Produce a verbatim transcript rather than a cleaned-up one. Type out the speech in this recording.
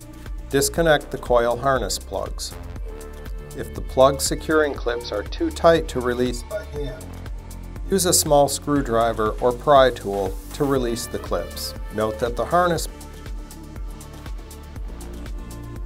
Disconnect the coil harness plugs. If the plug securing clips are too tight to release by hand, use a small screwdriver or pry tool to release the clips. Note that the harness